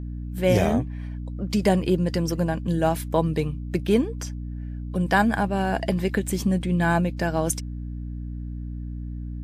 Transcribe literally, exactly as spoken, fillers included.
wählen, ja. die dann eben mit dem sogenannten Love-Bombing beginnt und dann aber entwickelt sich eine Dynamik daraus,